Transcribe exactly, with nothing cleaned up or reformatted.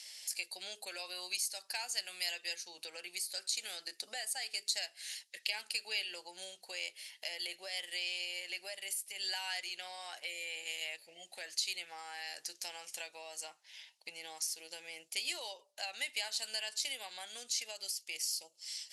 che comunque lo avevo visto a casa e non mi era piaciuto, l'ho rivisto al cinema e ho detto beh sai che c'è, perché anche quello comunque eh, le guerre le guerre stellari, no, e comunque al cinema è tutta un'altra cosa, quindi no, assolutamente. Io a me piace andare al cinema ma non ci vado spesso,